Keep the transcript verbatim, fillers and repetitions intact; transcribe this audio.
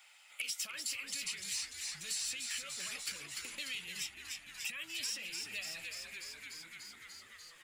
It's time to introduce the secret weapon. Here it is. Can you see it there?